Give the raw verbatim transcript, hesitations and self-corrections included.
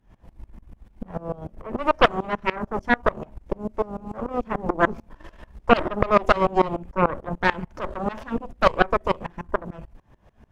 อันนี้ก็กดนี้นะคะคือชอบกดเนี่ยตึงตึงแล้วไม่ทันดูวันกดลงไปเลยใจเย็นๆกดลงไปกดตรงหน้าข้างที่เตะแล้วจะเจ็บนะคะกดลงไป